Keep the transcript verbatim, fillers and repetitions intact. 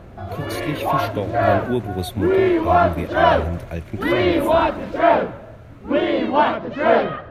Kürzlich verstorbenen Urgroßmutter haben wir allerhand alten Kram gefunden.